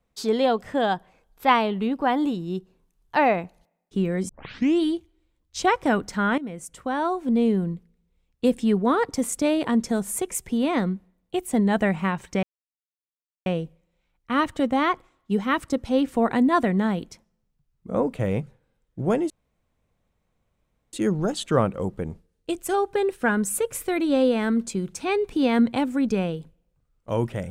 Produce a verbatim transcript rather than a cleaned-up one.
十六课在旅馆里二 Here's three. Checkout time is twelve noon. If you want to stay until six p.m., it's another half day. After that, you have to pay for another night. Okay. When is your restaurant open? It's open from six thirty a.m. to ten p.m. every day. Okay.